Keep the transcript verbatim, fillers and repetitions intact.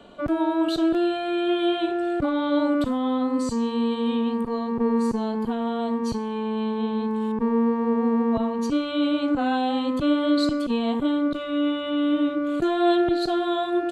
独声吟，高唱新歌，鼓瑟弹琴，不忘记来天是天君。